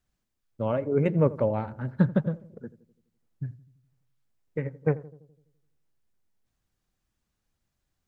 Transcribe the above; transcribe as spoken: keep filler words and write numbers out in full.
Nó lại ưa hết mực cậu ạ.